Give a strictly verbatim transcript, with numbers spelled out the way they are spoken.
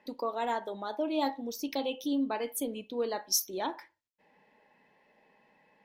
Saiatuko gara domadoreak musikarekin baretzen dituela piztiak?